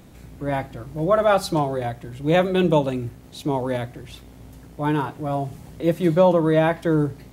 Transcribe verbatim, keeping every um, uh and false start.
reactor. Well, what about small reactors? We haven't been building small reactors. Why not? Well, if you build a reactor